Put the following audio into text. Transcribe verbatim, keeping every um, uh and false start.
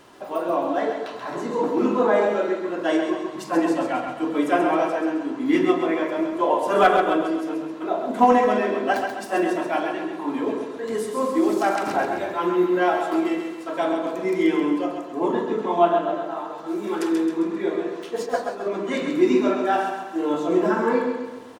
वर्गहरूलाई राज्यको मूल प्रभावित गर्ने कुरा दायित्व स्थानीय सरकार जो पहिचान भएका छैनन्, जो विभेदमा परेका छन्, जो अवसरबाट वञ्चित छन् भनेर उठाउने गर्ने भन्दा स्थानीय सरकारलाई नै उठाउने हो। र यसको व्यवस्थापन राज्यका कानुनी कुरा सङ्घीय सरकारमा प्रतिनिधि हुनुहुन्छ, उहाँले त्यो ठाउँबाट सङ्घीय मान्य मन्त्रीहरूले त्यसका सन्दर्भमा केही विभेदीकरणका संविधानमै